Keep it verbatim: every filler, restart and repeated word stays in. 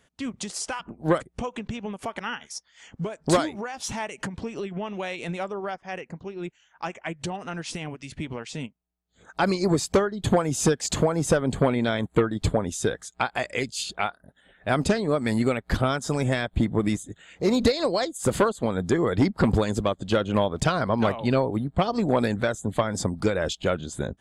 Dude, just stop right. poking people in the fucking eyes. But two right. refs had it completely one way, and the other ref had it completely... Like, I don't understand what these people are seeing. I mean, it was thirty twenty-six, twenty-seven twenty-nine, thirty twenty-six. I, I, it's, I, I'm telling you what, man, you're going to constantly have people... these. And Dana White's the first one to do it. He complains about the judging all the time. I'm no. like, you know, you probably want to invest in finding some good-ass judges then.